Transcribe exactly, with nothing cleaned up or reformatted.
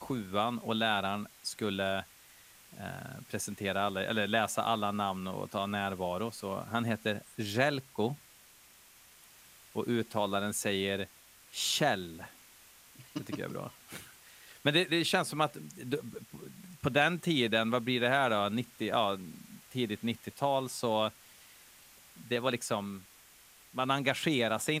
sjuan och läraren skulle eh, presentera alla, eller läsa alla namn och ta närvaro. Så han heter Jelko. Och uttalaren säger Kjell. Det tycker jag är bra. Men det, det känns som att på den tiden, vad blir det här då? nittio, ja, tidigt nittiotal, så det var liksom, man engagerar sig